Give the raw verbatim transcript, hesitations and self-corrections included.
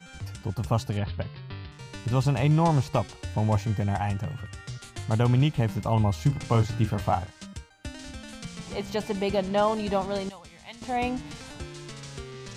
tot de vaste rechtback. Het was een enorme stap van Washington naar Eindhoven. Maar Dominique heeft het allemaal super positief ervaren. It's just a big unknown, you don't really know what you're entering.